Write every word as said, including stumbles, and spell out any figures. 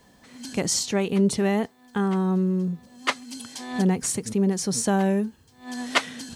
get straight into it um, the next sixty minutes or so.